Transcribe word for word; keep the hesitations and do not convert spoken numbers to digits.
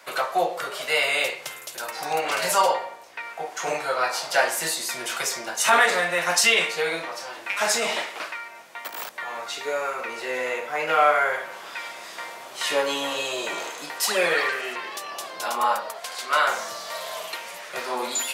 그러니까 꼭 그 기대에 부응을 해서 꼭 좋은 결과 진짜 있을 수 있으면 좋겠습니다. 삼 일 전인데 같이 재혁이도 마찬가지입니다. 같이 어, 지금 이제 파이널 시간이 이틀 남았지만 그래도 이